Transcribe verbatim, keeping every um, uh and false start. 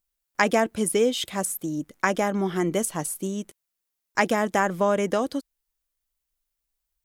اگر پزشک هستید، اگر مهندس هستید، اگر در واردات و